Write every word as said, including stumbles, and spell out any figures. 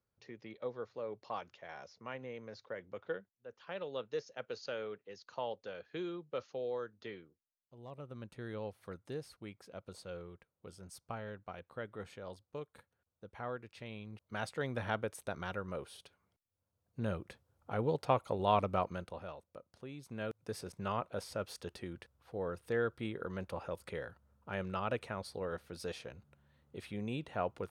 to the Overflow podcast. My name is Craig Booker. The title of this episode is called The Who Before Do. A lot of the material for this week's episode was inspired by Craig Groeschel's book, The Power to Change, Mastering the Habits That Matter Most. Note, I will talk a lot about mental health, but please note this is not a substitute for therapy or mental health care. I am not a counselor or physician. If you need help with